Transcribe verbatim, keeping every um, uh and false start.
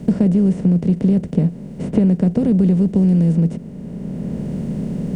находилась внутри клетки, стены которой были выполнены из материала.